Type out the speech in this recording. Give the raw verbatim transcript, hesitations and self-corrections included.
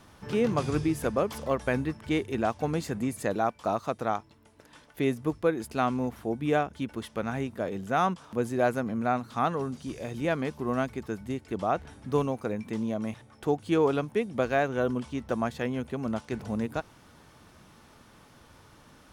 के मगरबी सबर्ब्स और पेंडिट के इलाकों में शदीद सैलाब का खतरा। फेसबुक पर इस्लामोफोबिया की पुष्पनाही का इल्ज़ाम। वज़ीर-ए-आज़म इमरान खान और उनकी अहलिया में कोरोना की तस्दीक के बाद दोनों क्वारंटीनिया में। टोक्यो ओलंपिक बगैर गैर मुल्की तमाशाइयों के मुनक्किद होने का